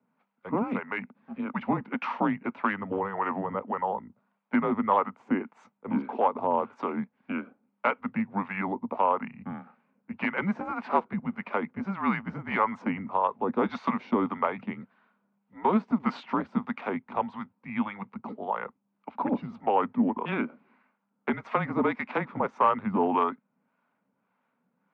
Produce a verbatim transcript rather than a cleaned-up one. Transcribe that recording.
And right. they meet, yeah. which worked a treat at three in the morning or whatever when that went on. Then overnighted sets, and it was yeah. quite hard. So yeah. at the big reveal at the party, mm. again, and this is the tough bit with the cake. This is really, this is the unseen part. Like, I just sort of show the making. Most of the stress of the cake comes with dealing with the client, of course, which is my daughter. Yeah. And it's funny because I make a cake for my son who's older.